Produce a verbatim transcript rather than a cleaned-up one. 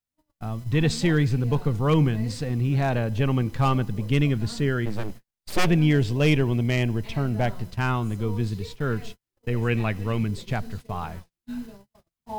uh, did a series in the book of Romans, and he had a gentleman come at the beginning of the series, and seven years later when the man returned back to town to go visit his church, they were in like Romans chapter five.